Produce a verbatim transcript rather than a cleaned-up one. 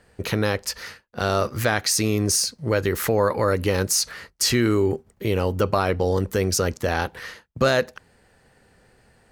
connect uh, vaccines, whether you're for or against, to, you know, the Bible and things like that. But